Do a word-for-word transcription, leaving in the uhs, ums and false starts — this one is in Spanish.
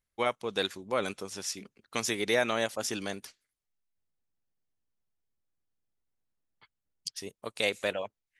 guapos del fútbol, entonces sí, conseguiría novia fácilmente. Sí, ok, pero